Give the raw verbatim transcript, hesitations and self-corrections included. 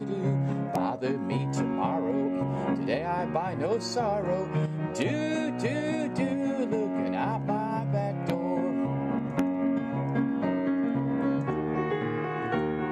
Bother me tomorrow. Today I buy no sorrow. Do, do, do, looking out my back door.